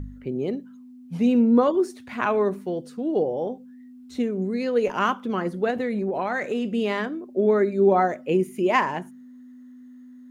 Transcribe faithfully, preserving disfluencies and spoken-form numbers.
opinion, the most powerful tool to really optimize whether you are A B M or you are A C S